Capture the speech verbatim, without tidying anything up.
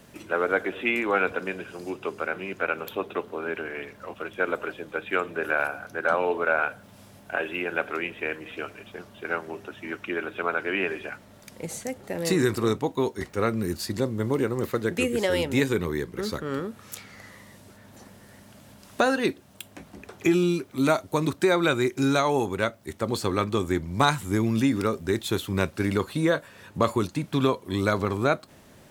La verdad que sí, bueno, también es un gusto para mí y para nosotros poder eh, ofrecer la presentación de la, de la obra allí en la provincia de Misiones. ¿eh? Será un gusto, si Dios quiere, la semana que viene ya. Exactamente. Sí, dentro de poco estarán, si la memoria no me falla, creo que es el diez de noviembre, uh-huh. exacto. Padre, el, la, cuando usted habla de la obra, estamos hablando de más de un libro, de hecho es una trilogía bajo el título La Verdad